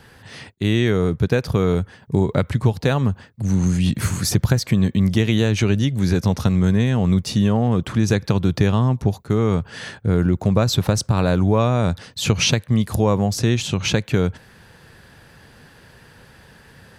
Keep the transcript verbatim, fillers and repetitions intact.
Et euh, peut-être euh, au, à plus court terme, vous, vous, c'est presque une, une guérilla juridique que vous êtes en train de mener en outillant euh, tous les acteurs de terrain pour que euh, le combat se fasse par la loi euh, sur chaque micro avancé, sur chaque... Euh,